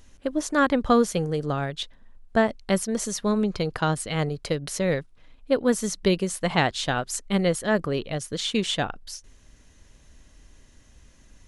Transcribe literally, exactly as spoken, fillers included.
It was not imposingly large, but, as Missus Wilmington caused Annie to observe, it was as big as the hat shops and as ugly as the shoe shops.